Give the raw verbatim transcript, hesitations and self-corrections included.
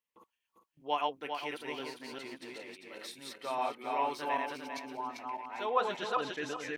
what the kids were listening to today, like Snoop Dogg, Rose, and everything. So it wasn't just Limp Bizkit.